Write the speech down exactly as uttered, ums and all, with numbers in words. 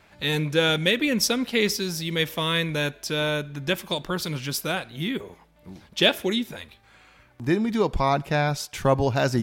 And uh, maybe in some cases you may find that uh, the difficult person is just that, you. Ooh. Jeff, what do you think? Didn't we do a podcast, Trouble Has a